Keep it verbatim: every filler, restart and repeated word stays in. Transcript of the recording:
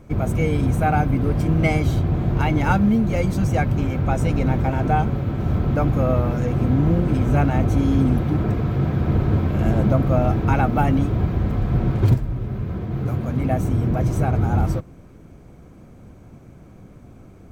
Parce que il sera vidéo qui neige. Anya amingi ya iso sia qui passé na Canada. Donc nous ils en a YouTube. Donc à la bani. Donc on est là si bâti ça na la